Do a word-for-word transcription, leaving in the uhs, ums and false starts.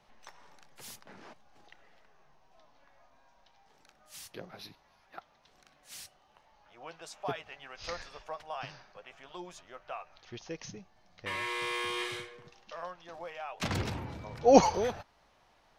Get ready. Yeah. You win this fight and you return to the front line, but if you lose, you're done. three sixty? Okay. Earn your way out. Oh!